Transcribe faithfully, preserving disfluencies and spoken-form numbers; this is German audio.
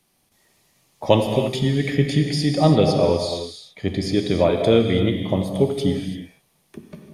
Konstruktive Kritik sieht anders aus, kritisierte Walter wenig konstruktiv.